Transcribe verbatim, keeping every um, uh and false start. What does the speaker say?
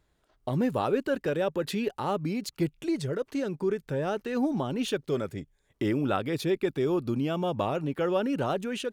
અમે વાવેતર કર્યા પછી આ બીજ કેટલી ઝડપથી અંકુરિત થયા તે હું માની શકતો નથી. એવું લાગે છે કે તેઓ દુનિયામાં બહાર નીકળવાની રાહ જોઈ શકતા નથી!